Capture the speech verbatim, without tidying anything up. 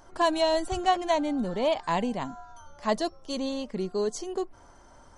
하면 생각나는 노래 아리랑. 가족끼리 그리고 친구